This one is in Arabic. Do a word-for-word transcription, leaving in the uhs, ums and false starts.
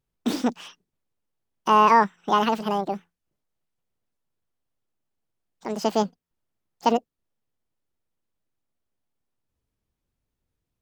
اه آه، يعني حاجه في الحنين كده. انت شايف ايه؟ شايف-